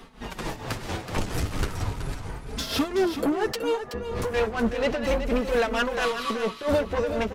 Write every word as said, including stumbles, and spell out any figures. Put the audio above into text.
Solo un cuatro. Pero guantelete tiene infinito en la mano, de todo el poder